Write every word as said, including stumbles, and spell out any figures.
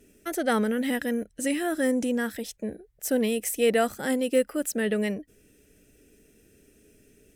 Werte Damen und Herren, Sie hören die Nachrichten. Zunächst jedoch einige Kurzmeldungen.